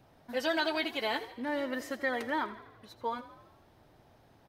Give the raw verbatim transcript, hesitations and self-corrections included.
Is there another way to get in? No, you have to sit there like them. Just pull in.